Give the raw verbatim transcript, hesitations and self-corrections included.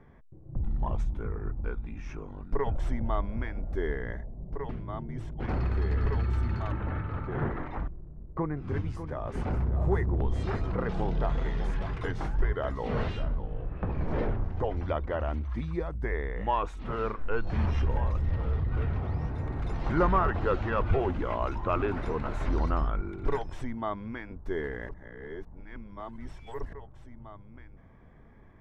Master Edition. Próximamente. Próximamente. Próximamente. Con entrevistas, juegos, reportajes. Espéralo. Con la garantía de Master Edition. La marca que apoya al talento nacional. Próximamente. Próximamente.